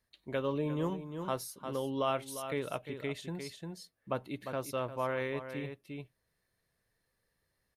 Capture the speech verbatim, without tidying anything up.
Gadolinium has no large-scale applications, but it has a variety